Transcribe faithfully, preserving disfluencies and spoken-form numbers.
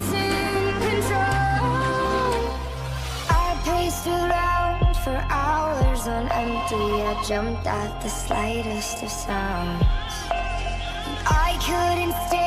losing control. I paced around for hours on empty. I jumped at the slightest of sounds. I couldn't stay.